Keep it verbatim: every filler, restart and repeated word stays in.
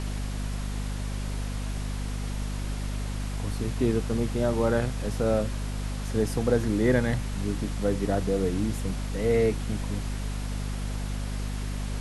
Com certeza, também tem agora essa seleção brasileira, né? Ver o que vai virar dela aí, sem técnico.